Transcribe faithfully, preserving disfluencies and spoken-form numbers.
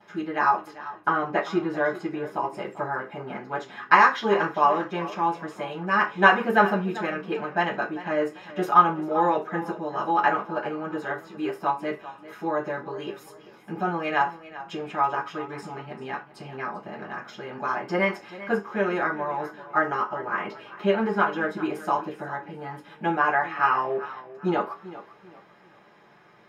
tweeted out um, that she deserves to be assaulted for her opinions, which I actually unfollowed James Charles for saying that. Not because I'm some huge fan of Kaitlin Bennett, but because just on a moral principle level, I don't feel that anyone deserves to be assaulted for their beliefs. And funnily enough, James Charles actually recently hit me up to hang out with him, and actually I'm glad I didn't, because clearly our morals are not aligned. Kaitlin does not deserve to be assaulted for her opinions, no matter how, you know,